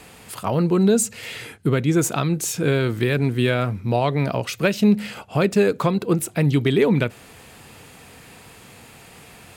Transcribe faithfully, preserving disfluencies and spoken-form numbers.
Frauenbundes. Über dieses Amt äh, werden wir morgen auch sprechen. Heute kommt uns ein Jubiläum dazu.